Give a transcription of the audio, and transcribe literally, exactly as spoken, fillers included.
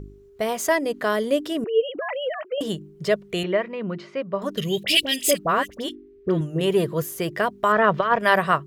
पैसा निकालने की मेरी बारी आते ही जब टेलर ने मुझसे बहुत रूखेपन से बात की तो मेरे गुस्से का पारावार न रहा।